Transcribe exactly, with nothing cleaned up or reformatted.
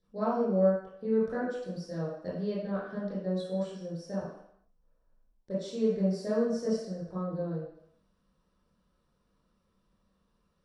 While he worked, he reproached himself that he had not hunted those horses himself, but she had been so insistent upon going.